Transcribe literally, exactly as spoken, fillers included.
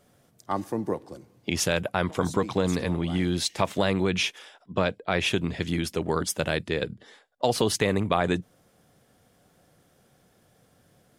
I'm from Brooklyn. He said, I'm from Brooklyn, and we use tough language, but I shouldn't have used the words that I did. Also standing by the